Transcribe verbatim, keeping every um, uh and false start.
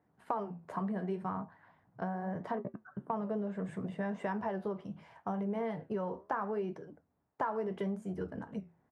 放藏品的地方，呃，它里面放的更多是什么学院学院派的作品，呃，里面有大卫的大卫的真迹就在那里。